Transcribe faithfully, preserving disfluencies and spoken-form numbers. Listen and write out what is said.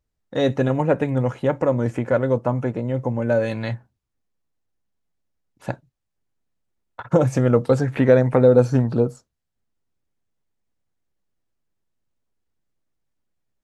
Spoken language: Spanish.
Eh, tenemos la tecnología para modificar algo tan pequeño como el A D N. O sea, si me lo puedes explicar en palabras simples.